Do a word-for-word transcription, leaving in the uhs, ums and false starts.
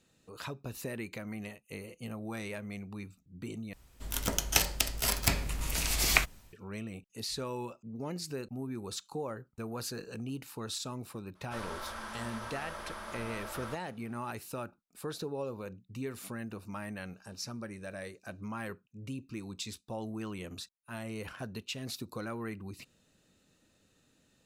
how pathetic, I mean, uh, in a way, I mean, we've been, you know, really. So once the movie was scored, there was a, a need for a song for the titles. And that, uh, for that, you know, I thought, first of all, of a dear friend of mine and, and somebody that I admire deeply, which is Paul Williams. I had the chance to collaborate with him